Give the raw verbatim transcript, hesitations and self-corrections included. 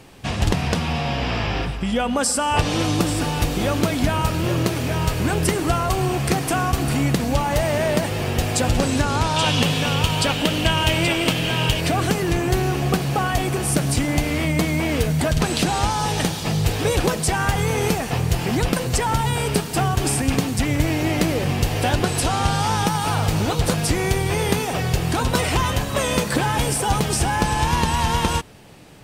อย่ามาซ้ำอย่ามาย้ำเรื่องที่เราแค่ทำผิดไว้จากวันนั้นจากวันไหนขอให้ลืมมันไปกันสักทีเกิดเป็นคนมีหัวใจยังตั้งใจจะทำสิ่งดีแต่มันท้อลงทุกทีก็ไม่เห็นมีใครสงสาร